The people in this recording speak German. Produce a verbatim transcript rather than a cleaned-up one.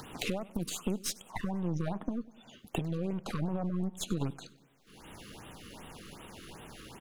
kehrt mit Fritz Conny Wagner, dem neuen Kameramann, zurück.